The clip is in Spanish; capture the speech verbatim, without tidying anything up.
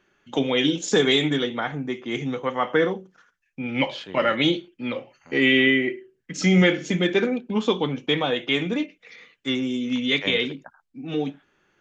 como él se vende la imagen de que es el mejor rapero, no, sí. Para mí no. Eh, sin, me, sin meterme incluso con el tema de Kendrick, eh, diría Kendrick. que hay muy,